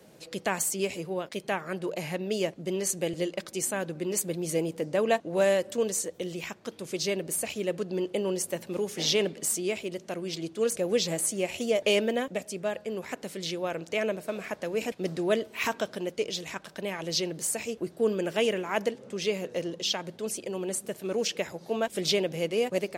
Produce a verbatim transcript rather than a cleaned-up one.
القطاع السياحي هو قطاع عنده أهمية بالنسبة للاقتصاد وبالنسبة لميزانية الدولة، وتونس اللي حققته في الجانب الصحي لابد من أنه نستثمروه في الجانب السياحي للترويج لتونس كوجهة سياحية آمنة، باعتبار أنه حتى في الجوار متاعنا ما فما حتى واحد من الدول حقق النتائج اللي حققناها على الجانب الصحي، ويكون من غير العدل تجاه الشعب التونسي أنه ما نستثمروش كحكومة في الجانب هذا. وهذا